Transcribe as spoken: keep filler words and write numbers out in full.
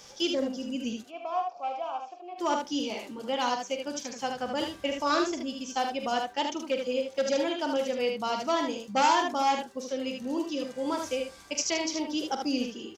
की धमकी भी दी। ये बात ख्वाजा आसिफ ने तो अब की है, मगर आज से कुछ अर्सा कबल इरफान सिद्दीकी साहब ये बात कर चुके थे कि जनरल कमर जावेद बाजवा ने बार बार मुस्लिम लीग नून की हुकूमत से एक्सटेंशन की अपील की।